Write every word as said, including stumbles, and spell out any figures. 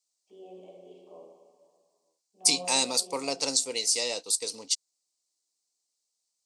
Sí, el, el disco. Sí, No, además por la el... transferencia de datos que es mucho.